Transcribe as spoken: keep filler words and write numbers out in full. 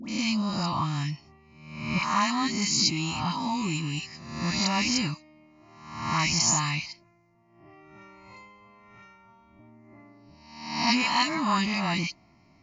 We will go on. If I want this to be a holy week, what do I do? I decide. Have you ever wondered what it